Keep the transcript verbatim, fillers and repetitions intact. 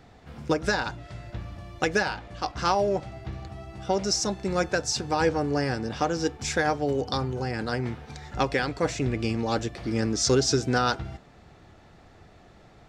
Like that. Like that. How, how, how does something like that survive on land, and how does it travel on land? I'm... Okay, I'm questioning the game logic again, so this is not...